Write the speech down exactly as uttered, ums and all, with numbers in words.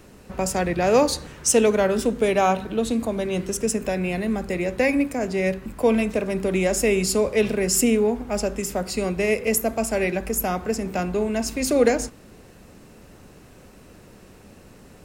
Pasarela dos, se lograron superar los inconvenientes que se tenían en materia técnica. Ayer con la interventoría se hizo el recibo a satisfacción de esta pasarela que estaba presentando unas fisuras.